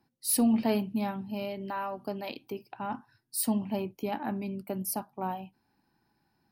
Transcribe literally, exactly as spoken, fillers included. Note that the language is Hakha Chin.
Sunghlei hniang he nau ka neih tikah sunghlei tiah a min kan sak lai.